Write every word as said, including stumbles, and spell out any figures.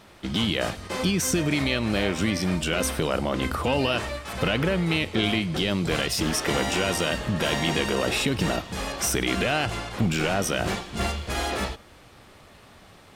И современная жизнь джаз-филармоник Холла в программе «Легенды российского джаза» Давида Голощёкина. Среда джаза.